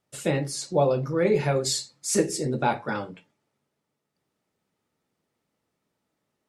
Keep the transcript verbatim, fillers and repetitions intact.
fence while a gray house sits in the background.